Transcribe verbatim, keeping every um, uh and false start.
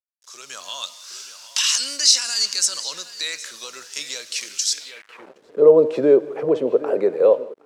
그러면 반드시 하나님께서는 어느 때 그거를 회개할 기회를 주세요. 여러분 기도해 보시면 그걸 알게 돼요.